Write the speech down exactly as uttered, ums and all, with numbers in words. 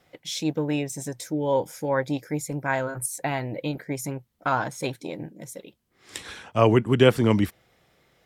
she believes is a tool for decreasing violence and increasing uh, safety in the city. Uh, we're, we're definitely going to be